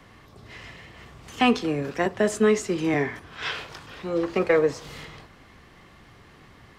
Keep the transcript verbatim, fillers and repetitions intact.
Thank you. That, that's nice to hear. You think I was